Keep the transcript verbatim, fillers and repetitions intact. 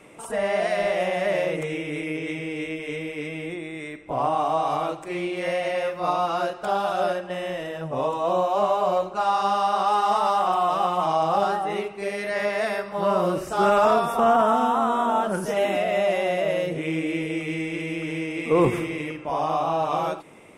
से पाक ये वतन होगा, जिक्र मुस्तफा से ही पाक